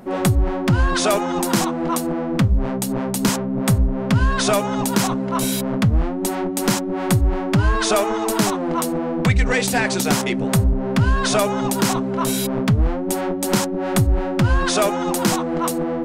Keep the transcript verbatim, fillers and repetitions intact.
So, so, so, we could raise taxes on people. So, so,